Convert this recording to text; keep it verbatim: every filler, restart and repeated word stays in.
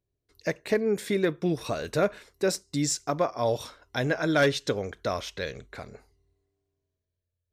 erkennen viele Buchhalter, dass dies aber auch eine Erleichterung darstellen kann.